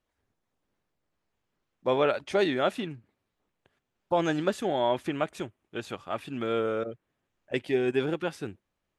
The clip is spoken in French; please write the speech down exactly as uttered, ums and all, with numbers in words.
Bah voilà, tu vois, il y a eu un film. Pas en animation, hein, un film action, bien sûr. Un film euh, avec euh, des vraies personnes.